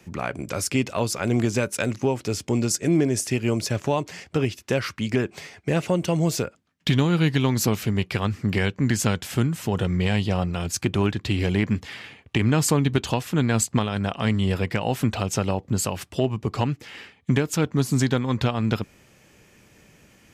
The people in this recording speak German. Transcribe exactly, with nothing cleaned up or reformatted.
bleiben. Das geht aus einem Gesetzentwurf des Bundesinnenministeriums hervor, berichtet der Spiegel. Mehr von Tom Husse. Die neue Regelung soll für Migranten gelten, die seit fünf oder mehr Jahren als Geduldete hier leben. Demnach sollen die Betroffenen erstmal eine einjährige Aufenthaltserlaubnis auf Probe bekommen. In der Zeit müssen sie dann unter anderem